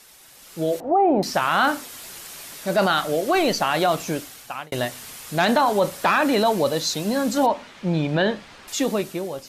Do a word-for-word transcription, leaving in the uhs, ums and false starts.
我为啥要干嘛？我为啥要去打理嘞？难道我打理了我的形象之后，你们就会给我钱？